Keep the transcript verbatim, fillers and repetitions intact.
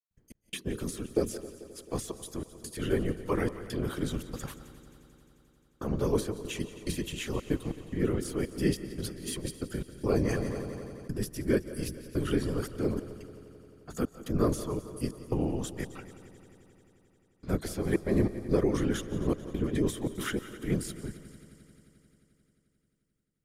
Личная консультация способствует достижению поразительных результатов. Нам удалось обучить тысячи человек мотивировать свои действия в зависимости от их желания и достигать истинных жизненных ценностей, а также финансового и делового успеха. Однако со временем обнаружили, что люди, усвоившие принципы